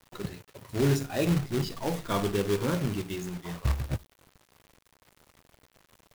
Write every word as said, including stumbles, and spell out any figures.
gedeckt, obwohl es eigentlich Aufgabe der Behörden gewesen wäre.